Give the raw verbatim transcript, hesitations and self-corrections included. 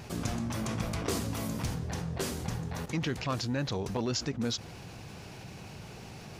Intercontinental ballistic missile.